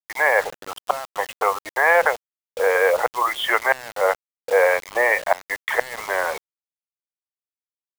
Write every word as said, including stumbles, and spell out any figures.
extraordinaire, une femme extraordinaire, euh, révolutionnaire, euh, née en Ukraine